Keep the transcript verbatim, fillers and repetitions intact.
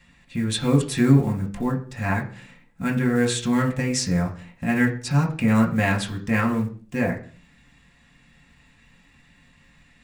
She was hove to on the port tack under a storm staysail, and her topgallant masts were down on deck.